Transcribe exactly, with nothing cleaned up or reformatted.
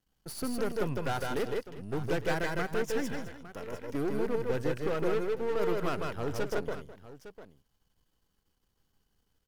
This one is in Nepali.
सुन्दरतम ब्रासलेट मुग्धकारक मात्रै छैन, तर त्यो मेरो बजेटको अनुरूप पूर्ण रूपमा ढल्छ पनि।